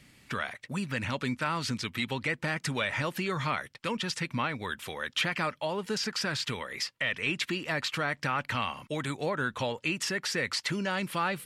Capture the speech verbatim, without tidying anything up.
We've been helping thousands of people get back to a healthier heart. Don't just take my word for it. Check out all of the success stories at H B extract dot com or to order, call eight six six, two nine five,